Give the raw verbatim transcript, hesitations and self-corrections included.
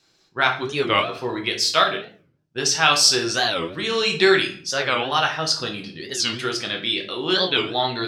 wrap with you before we get started. This house is uh, really dirty, so I got a lot of house cleaning to do. This intro is going to be a little bit longer